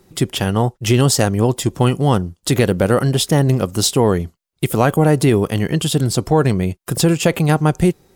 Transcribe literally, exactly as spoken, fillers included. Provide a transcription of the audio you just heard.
YouTube channel, Geno Samuel two point one, to get a better understanding of the story. If you like what I do and you're interested in supporting me, consider checking out my Patreon.